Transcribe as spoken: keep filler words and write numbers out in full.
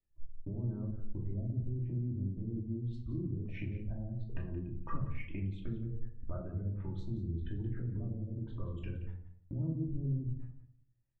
Worn out with the aggravations and dangers through which she had passed, and crushed in spirit by the dreadful scenes to which her brother had exposed her, one good morning